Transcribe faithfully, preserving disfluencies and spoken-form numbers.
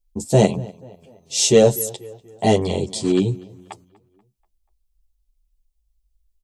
thing. Shift N key.